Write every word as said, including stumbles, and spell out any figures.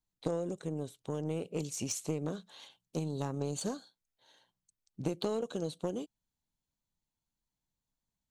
todo lo que nos pone el sistema en la mesa, de todo lo que nos pone